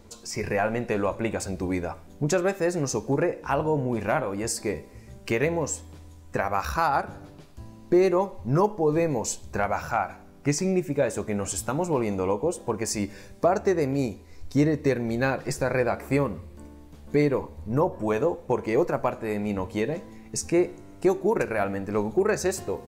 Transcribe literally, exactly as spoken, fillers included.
si realmente lo aplicas en tu vida. Muchas veces nos ocurre algo muy raro y es que queremos trabajar, pero no podemos trabajar. ¿Qué significa eso? Que nos estamos volviendo locos, porque si parte de mí quiere terminar esta redacción, pero no puedo porque otra parte de mí no quiere, es que, ¿qué ocurre realmente? Lo que ocurre es esto.